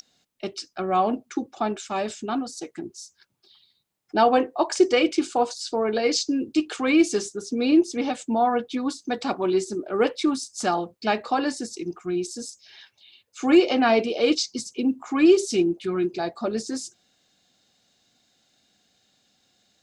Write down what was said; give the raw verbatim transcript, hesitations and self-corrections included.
at around two point five nanoseconds. Now, when oxidative phosphorylation decreases, this means we have more reduced metabolism, a reduced cell, glycolysis increases. Free N A D H is increasing during glycolysis.